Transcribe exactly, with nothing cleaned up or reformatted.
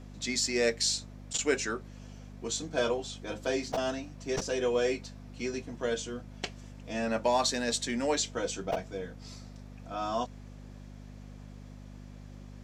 G C X switcher with some pedals. Got a Phase ninety, T S eight oh eight, Keeley compressor, and a Boss N S two noise suppressor back there. Uh,